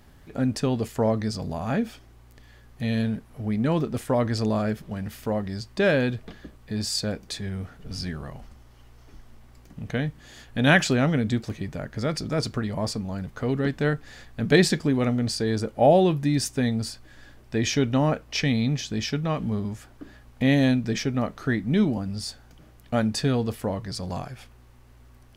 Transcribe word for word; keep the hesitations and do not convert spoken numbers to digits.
until the frog is alive. And we know that the frog is alive when frog is dead is set to zero. Okay, and actually I'm going to duplicate that because that's, that's a pretty awesome line of code right there. And basically what I'm going to say is that all of these things, they should not change, they should not move, and they should not create new ones until the frog is alive.